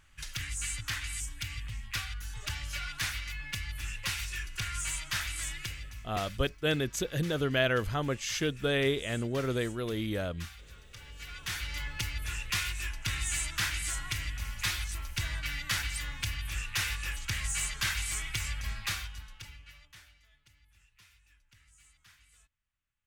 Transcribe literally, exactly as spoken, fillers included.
Uh, but then it's another matter of how much should they and what are they really um,